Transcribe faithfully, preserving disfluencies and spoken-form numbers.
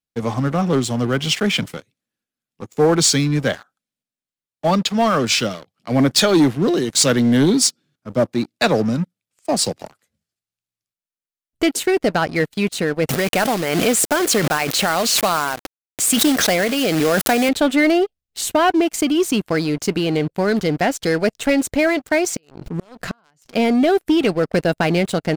Save one hundred dollars on the registration fee. Look forward to seeing you there. On tomorrow's show, I want to tell you really exciting news about the Edelman Fossil Park. The Truth About Your Future with Ric Edelman is sponsored by Charles Schwab. Seeking clarity in your financial journey? Schwab makes it easy for you to be an informed investor with transparent pricing, low cost, and no fee to work with a financial consultant.